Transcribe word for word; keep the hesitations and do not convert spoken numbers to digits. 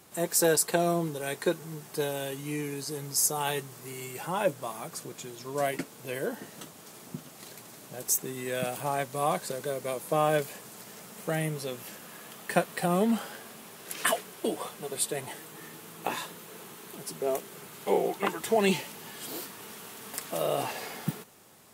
excess comb that I couldn't uh, use inside the hive box, which is right there. That's the uh, hive box. I've got about five frames of cut comb. Ow! Oh, another sting. Ah, that's about, oh, number twenty. Uh,